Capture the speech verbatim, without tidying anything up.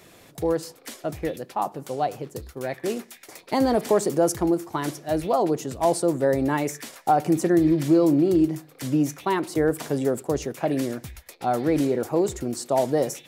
of course, up here at the top if the light hits it correctly. And then of course it does come with clamps as well, which is also very nice, uh, considering you will need these clamps here because you're, of course, you're cutting your uh, radiator hose to install this.